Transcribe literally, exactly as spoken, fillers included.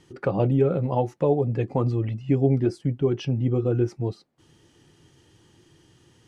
Guardia im Aufbau und der Konsolidierung des süddeutschen Liberalismus.